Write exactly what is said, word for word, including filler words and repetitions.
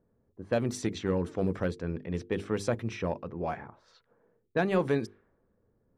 the seventy-six-year-old former president in his bid for a second shot at the White House. Danielle Vince